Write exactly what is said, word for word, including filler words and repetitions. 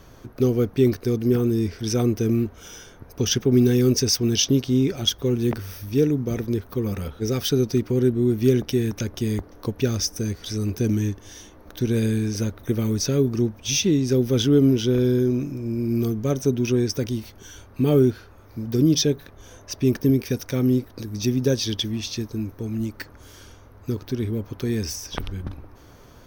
Nowe, piękne odmiany chryzantem, przypominające słoneczniki, aczkolwiek w wielu barwnych kolorach. Zawsze do tej pory były wielkie, takie kopiaste chryzantemy, które zakrywały cały grób. Dzisiaj zauważyłem, że no bardzo dużo jest takich małych doniczek z pięknymi kwiatkami, gdzie widać rzeczywiście ten pomnik, no, który chyba po to jest, żeby